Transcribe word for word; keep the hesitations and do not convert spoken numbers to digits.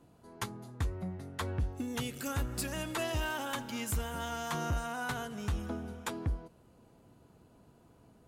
Nikatembea gizani